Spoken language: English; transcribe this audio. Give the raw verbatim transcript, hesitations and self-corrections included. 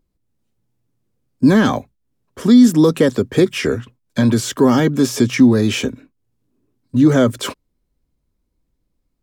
Now, please look at the picture and describe the situation. You have